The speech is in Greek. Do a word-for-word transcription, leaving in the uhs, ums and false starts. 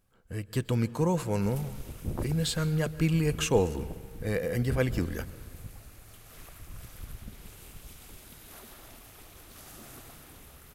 Ε, και το μικρόφωνο είναι σαν μια πύλη εξόδου. Ε, εγκεφαλική δουλειά.